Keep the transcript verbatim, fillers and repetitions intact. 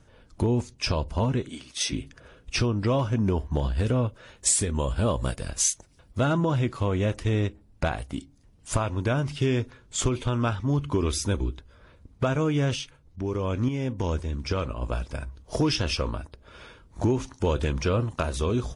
گفت چاپار ایلچی، چون راه نه ماهه را سه ماهه آمده است. و اما حکایت بعدی. فرمودند که سلطان محمود گرسنه بود. برایش برانی بادمجان آوردند. خوشش آمد. گفت بادمجان غذای